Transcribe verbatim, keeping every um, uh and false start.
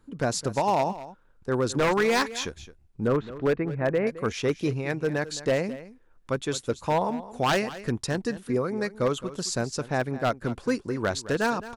Best of all, there was no reaction, no splitting headache or shaky hand the next day, but just the calm, quiet, contented feeling that goes with the sense of having got completely rested up.